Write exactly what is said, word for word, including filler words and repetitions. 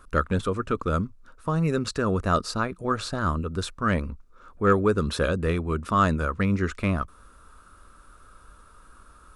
Darkness overtook them, finding them still without sight or sound of the spring, where Witham said they would find the Rangers' camp.